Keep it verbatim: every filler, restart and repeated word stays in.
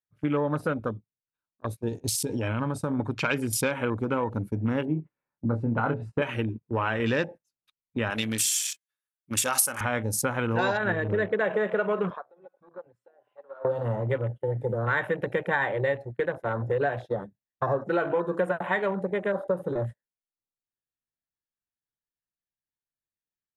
في اللي هو مثلًا طَب أصل الس يعني أنا مثلًا ما كنتش عايز الساحل وكده هو كان في دماغي، بس أنت عارف الساحل وعائلات يعني مش مش أحسن حاجة، الساحل اللي هو لا، لا، أنا كده، كده، كده، كده برضه محضّر لك خروجة من الساحل حلوة أوي يعني هيعجبك كده، كده، أنا عارف أنت كده، كده عائلات وكده فما تقلقش يعني، هاحُط لك برضه كذا حاجة وأنت كده، كده اختار في الآخر.